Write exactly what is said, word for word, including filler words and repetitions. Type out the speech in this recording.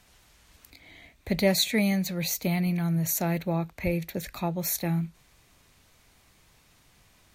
Pedestrians were standing on the sidewalk paved with cobblestone.